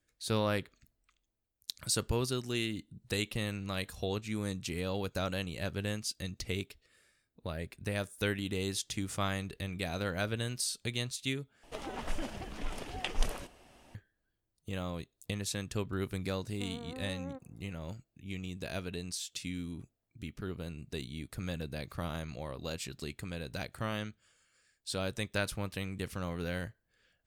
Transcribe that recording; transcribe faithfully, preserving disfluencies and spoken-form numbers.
So like supposedly they can like hold you in jail without any evidence and take like they have thirty days to find and gather evidence against you. You know, innocent until proven guilty, and you know, you need the evidence to be proven that you committed that crime or allegedly committed that crime. So I think that's one thing different over there.